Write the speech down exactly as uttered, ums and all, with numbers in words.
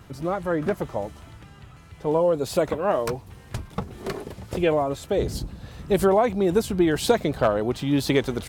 It's not very difficult to lower the second row to get a lot of space. If you're like me, this would be your second car, which you use to get to the